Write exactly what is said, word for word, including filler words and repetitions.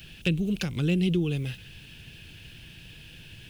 เป็นผู้กำกับมาเล่นให้ดูเลยมา